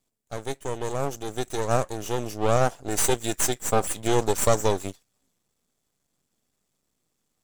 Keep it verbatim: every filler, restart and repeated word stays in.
Avec un mélange de vétérans et jeunes joueurs, les Soviétiques font figure de favoris.